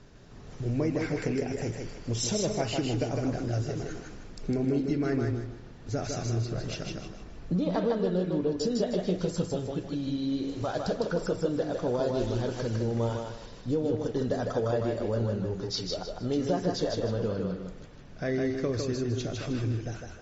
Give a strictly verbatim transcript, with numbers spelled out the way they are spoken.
mun mai da hankali a kai mu sarrafa shi mu ga abin da Allah zai mana kuma mun imani za a samu nasara insha Allah. Ni abin da na lura tun da ake kasafin kuɗi ba a taɓa kasafin da aka ware ma harkar noma yawan kuɗin da aka ware a wannan lokaci ba. Me za ka ce a game da wannan? Ai kawai sai mu ci alhamdulillah.